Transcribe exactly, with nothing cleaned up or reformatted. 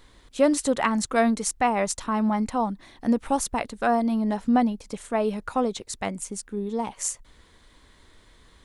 She understood Anne's growing despair as time went on, and the prospect of earning enough money to defray her college expenses grew less.